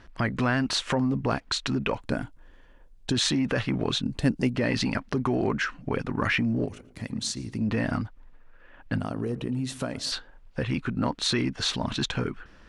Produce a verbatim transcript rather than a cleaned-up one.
I glanced from the blacks to the doctor, to see that he was intently gazing up the gorge where the rushing water came seething down, and I read in his face that he could not see the slightest hope.